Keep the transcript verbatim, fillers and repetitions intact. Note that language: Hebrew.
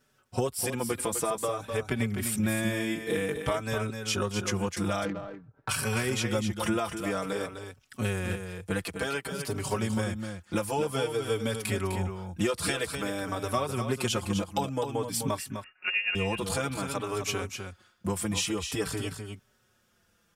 הוט סינמה בכפר סבא, הפנינג לפני פאנל, שאלות ותשובות לייב, אחרי שגם יוקלט ויעלה ולכפרק, אז אתם יכולים לבוא ובאמת כאילו להיות חלק מהדבר הזה, ובלי קשר, אנחנו מאוד מאוד מאוד נשמח לראות אתכם, אחד הדברים שבאופן אישי אותי הכי